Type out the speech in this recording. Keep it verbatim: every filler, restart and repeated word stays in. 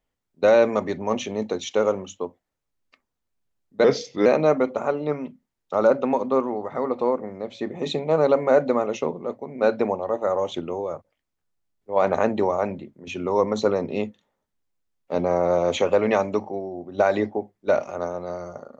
ده ما بيضمنش ان انت تشتغل من الصبح. بس بس انا بتعلم على قد ما اقدر، وبحاول اطور من نفسي بحيث ان انا لما اقدم على شغل اكون مقدم وانا رافع راسي، اللي هو اللي هو انا عندي وعندي، مش اللي هو مثلا ايه، انا شغلوني عندكم بالله عليكم، لا انا انا